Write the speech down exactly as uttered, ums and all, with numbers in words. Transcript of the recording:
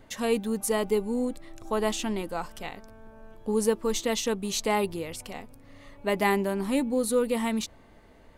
چای دود زده بود خودش را نگاه کرد. قوز پشتش را بیشتر گرد کرد و دندانهای بزرگ همیشه